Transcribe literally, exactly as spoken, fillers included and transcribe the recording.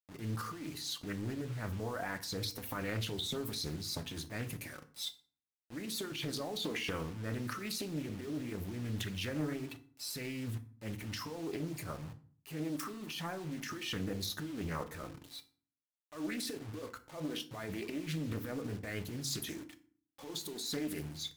increase when women have more access to financial services such as bank accounts. Research has also shown that increasing the ability of women to generate, save, and control income can improve child nutrition and schooling outcomes. A recent book published by the Asian Development Bank Institute, Postal Savings,